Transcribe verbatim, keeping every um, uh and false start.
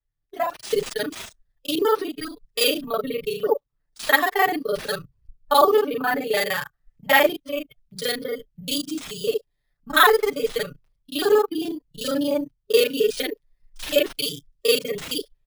truck systems innovative air మొబిలిటీలో సహకారం కోసం పౌర విమానయాన డైరెక్టరేట్ జనరల్ డీజీసీఏ, భారతదేశం European union aviation safety agency